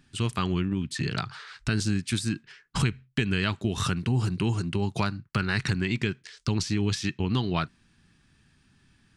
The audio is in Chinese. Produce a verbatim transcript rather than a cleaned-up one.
说繁文缛节啦，但是就是会变得要过很多很多很多关，本来可能一个东西我写我弄完